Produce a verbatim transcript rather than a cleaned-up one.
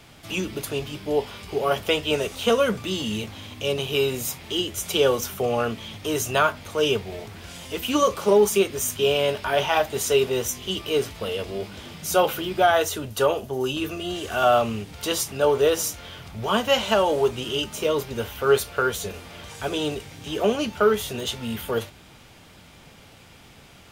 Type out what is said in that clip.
feud between people who are thinking that Killer B in his Eight Tails form is not playable. If you look closely at the scan, I have to say this, he is playable. So for you guys who don't believe me, um, just know this. Why the hell would the Eight Tails be the first person? I mean, the only person that should be first